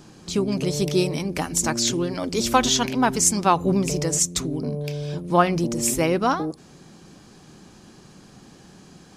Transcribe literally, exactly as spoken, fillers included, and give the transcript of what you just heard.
Jugendliche gehen in Ganztagsschulen und ich wollte schon immer wissen, warum sie das tun. Wollen die das selber?